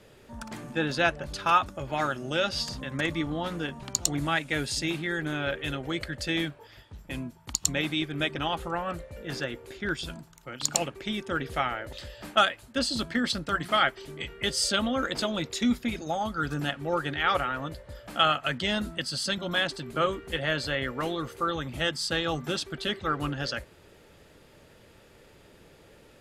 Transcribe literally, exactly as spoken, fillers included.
that is at the top of our list, and maybe one that we might go see here in a, in a week or two and maybe even make an offer on, is a Pearson, but it's called a P thirty-five. Uh, this is a Pearson thirty-five. It, it's similar. It's only two feet longer than that Morgan Out Island. Uh, again, it's a single-masted boat. It has a roller furling head sail. This particular one has a